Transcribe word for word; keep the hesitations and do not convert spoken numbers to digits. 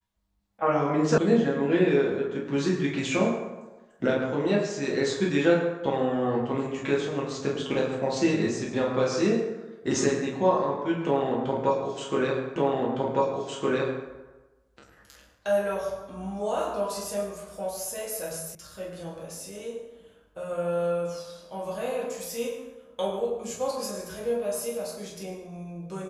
Alors, Mélissa, j'aimerais euh, te poser deux questions. La première, c'est est-ce que déjà ton, ton éducation dans le système scolaire français elle s'est bien passée? Et ça a été quoi un peu ton, ton parcours scolaire? Ton, ton parcours scolaire? Alors, moi, dans le système français, ça s'est très bien passé. Euh, En vrai, tu sais, en gros, je pense que ça s'est très bien passé parce que j'étais une bonne